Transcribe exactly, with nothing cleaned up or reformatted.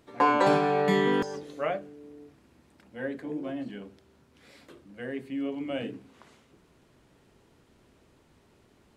Right? Very cool banjo. Very few of them made.